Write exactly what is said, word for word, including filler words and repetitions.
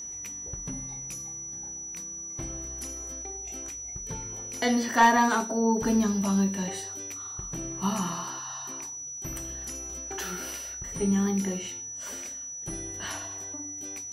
Dan sekarang aku kenyang banget guys. Ah, aduh, kekenyangan guys.